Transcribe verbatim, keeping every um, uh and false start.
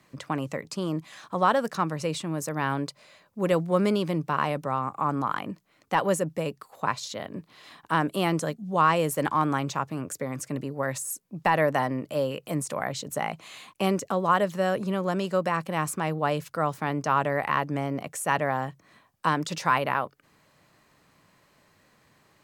In twenty thirteen, a lot of the conversation was around, would a woman even buy a bra online? That was a big question. Um, and, like, why is an online shopping experience going to be worse, better than a in-store, I should say? And a lot of the, you know, let me go back and ask my wife, girlfriend, daughter, admin, et cetera, um, to try it out.